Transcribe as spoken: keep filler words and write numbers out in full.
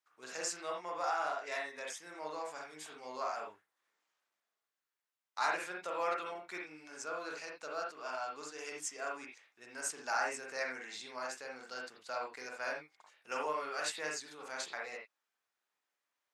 وتحس ان هم بقى يعني دارسين الموضوع وفاهمين في الموضوع قوي. عارف انت برضه ممكن نزود الحته بقى تبقى جزء هيلثي قوي للناس اللي عايزه تعمل ريجيم وعايزه تعمل دايت وبتاع وكده، فاهم؟ اللي هو ما يبقاش فيها زيوت وما فيهاش حاجات.